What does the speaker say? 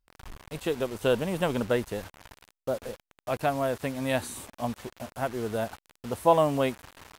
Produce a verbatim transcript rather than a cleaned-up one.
He checked up the third one. He was never going to beat it, but I came away thinking, yes, I'm happy with that. But the following week,